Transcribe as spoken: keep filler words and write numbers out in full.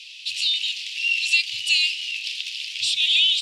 Attendre, vous écouter, soyons